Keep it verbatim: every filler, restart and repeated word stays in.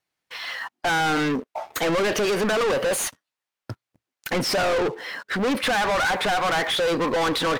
Um, and we're going to take Isabella with us. And so we've traveled, I traveled actually, we're going to North